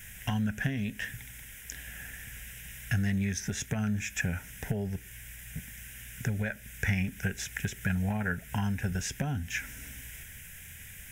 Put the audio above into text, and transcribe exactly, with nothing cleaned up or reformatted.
on the paint and then use the sponge to pull the, the wet paint that's just been watered onto the sponge.